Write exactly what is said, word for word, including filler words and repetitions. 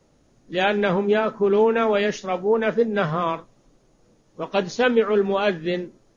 لأنهم يأكلون ويشربون في النهار، وقد سمعوا المؤذن